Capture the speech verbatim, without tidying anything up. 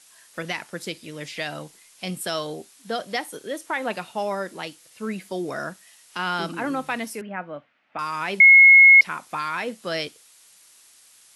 for that particular show. And so th- that's that's probably like a hard like three, four. Um, mm-hmm. I don't know if I necessarily have a five, top five, but